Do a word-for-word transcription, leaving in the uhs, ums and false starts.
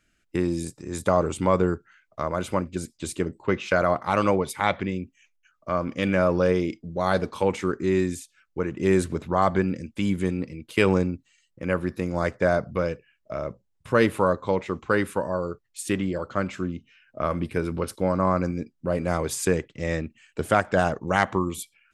his his daughter's mother. Um, I just want to just, just give a quick shout out. I don't know what's happening um, in L A, why the culture is what it is with robbing and thieving and killing and everything like that. But uh, pray for our culture, pray for our city, our country, um, because of what's going on and right now is sick. And the fact that rappers